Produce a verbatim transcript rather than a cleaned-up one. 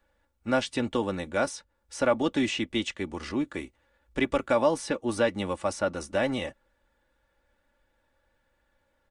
Наш тинтованный ГАЗ с работающей печкой-буржуйкой припарковался у заднего фасада здания.